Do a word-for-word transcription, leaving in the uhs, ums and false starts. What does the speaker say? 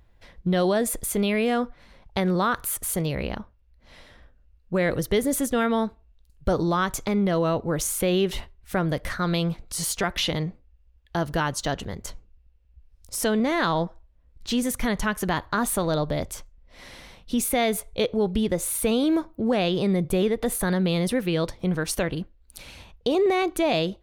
Noah's scenario and Lot's scenario, where it was business as normal, but Lot and Noah were saved from the coming destruction of God's judgment. So now Jesus kind of talks about us a little bit. He says it will be the same way in the day that the Son of Man is revealed, in verse thirty. In that day,